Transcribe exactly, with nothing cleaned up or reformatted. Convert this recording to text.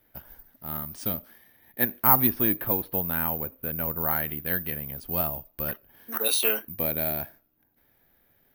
Um, so, and obviously Coastal now with the notoriety they're getting as well, but yes, sir. But uh,